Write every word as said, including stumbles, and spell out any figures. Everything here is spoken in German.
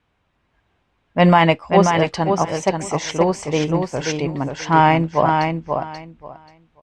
Wenn meine Großeltern auf Sächsisch loslegen, versteht man kein Wort.